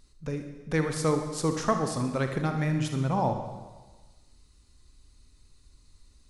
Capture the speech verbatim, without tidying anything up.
They, they were so, so troublesome that I could not manage them at all.